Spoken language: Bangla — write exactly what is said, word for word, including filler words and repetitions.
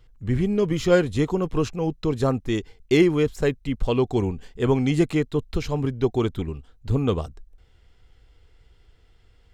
বিভিন্ন বিষয়ের যে কোনো প্রশ্ন উত্তর জানতে এই ওয়েবসাইটটি ফলো করুন এবং নিজেকে তথ্য সমৃদ্ধ করে তুলুন। ধন্যবাদ।